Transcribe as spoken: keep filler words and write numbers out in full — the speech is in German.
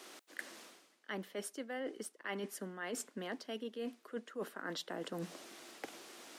Ein Festival ist eine zumeist mehrtägige Kulturveranstaltung.